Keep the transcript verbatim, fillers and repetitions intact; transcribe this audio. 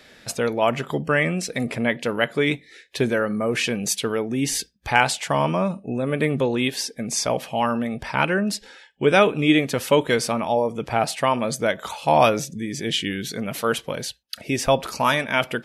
their logical brains and connect directly to their emotions to release past trauma, limiting beliefs, and self-harming patterns without needing to focus on all of the past traumas that caused these issues in the first place. He's helped client after